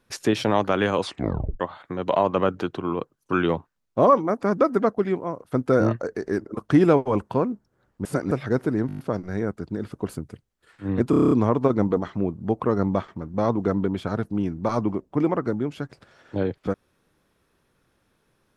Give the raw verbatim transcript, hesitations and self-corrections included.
ستيشن اقعد عليها اصلا، اروح بقعد ابدل طول الوقت كل يوم. اه، ما انت هتبدل بقى كل يوم. اه فانت مم. القيل والقال مثلا من الحاجات اللي ينفع ان هي تتنقل في كول سنتر. مم. انت النهارده جنب محمود، بكره جنب احمد، بعده جنب مش عارف مين، بعده ج... كل مره جنبيهم شكل. ايوه.